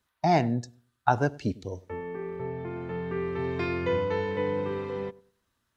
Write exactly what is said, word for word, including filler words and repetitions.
and other people.